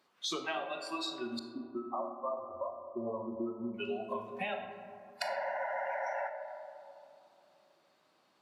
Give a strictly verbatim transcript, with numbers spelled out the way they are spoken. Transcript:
So now let's listen to the speaker outside the box, the one in the middle of the panel.